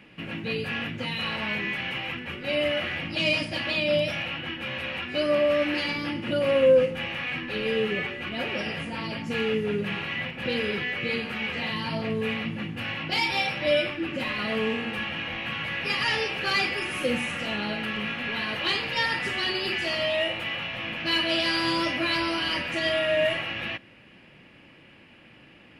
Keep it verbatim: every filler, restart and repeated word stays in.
Beat down. You used to be too man cool. You know what it's like to be beaten down. Beaten down. Gotta fight the system. Well, when you're twenty-two, but we all grow up too.